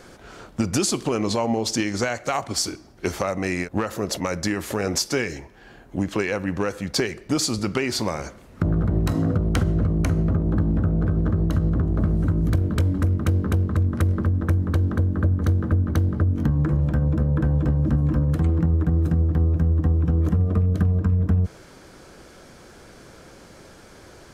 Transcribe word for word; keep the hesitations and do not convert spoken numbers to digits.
The discipline is almost the exact opposite, if I may reference my dear friend Sting. We play Every Breath You Take. This is the bass line.